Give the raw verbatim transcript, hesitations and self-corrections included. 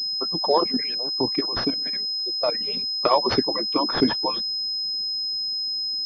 do cônjuge, né? Porque você mesmo, você está aí e tal, você comentou que seu esposo